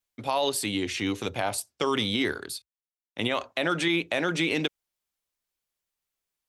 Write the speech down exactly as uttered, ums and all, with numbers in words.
policy issue for the past thirty years. And, you know, energy, energy independence